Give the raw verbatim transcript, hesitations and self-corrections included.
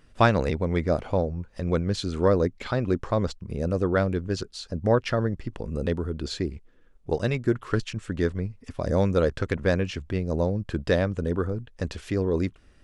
Finally, when we got home, and when Missus Roylake kindly promised me another round of visits and more charming people in the neighborhood to see, will any good Christian forgive me if I own that I took advantage of being alone to damn the neighborhood and to feel relieved?